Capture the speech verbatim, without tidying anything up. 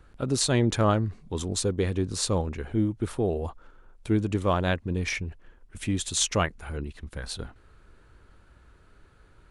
At the same time was also beheaded the soldier who, before, through the divine admonition, refused to strike the holy confessor.